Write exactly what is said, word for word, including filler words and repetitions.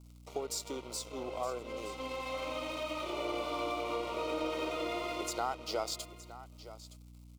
support students who are in need. It's not just, it's not just